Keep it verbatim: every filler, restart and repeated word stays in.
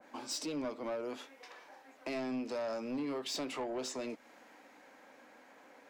steam locomotive and uh, New York Central whistling.